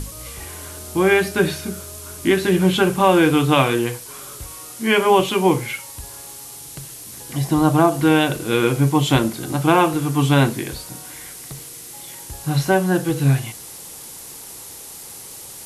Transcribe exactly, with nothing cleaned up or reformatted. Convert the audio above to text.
Bo jesteś... Jesteś wyczerpany totalnie. Nie wiem, o czym mówisz. Jestem naprawdę y, wypoczęty. Naprawdę wypoczęty jestem. Następne pytanie.